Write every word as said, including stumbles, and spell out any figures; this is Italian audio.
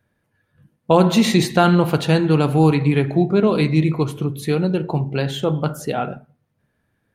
Oggi si stanno facendo lavori di recupero e di ricostruzione del complesso abbaziale.